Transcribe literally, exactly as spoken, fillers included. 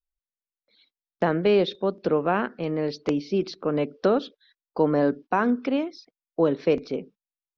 També es pot trobar en els teixits connectors com el pàncrees o el fetge.